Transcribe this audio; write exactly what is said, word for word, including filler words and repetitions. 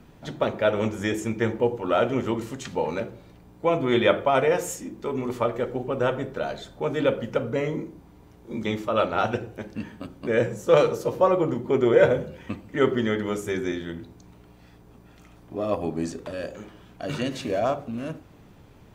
de pancada, vamos dizer assim, no termo popular, de um jogo de futebol, né? Quando ele aparece, todo mundo fala que é culpa da arbitragem. Quando ele apita bem, ninguém fala nada, né? Só, só fala quando, quando erra. Queria a opinião de vocês aí, Júlio. Uau, Rubens, é, a gente abre, né?